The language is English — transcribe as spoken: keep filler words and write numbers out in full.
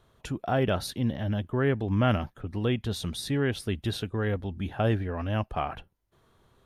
to aid us in an agreeable manner could lead to some seriously disagreeable behaviour on our part.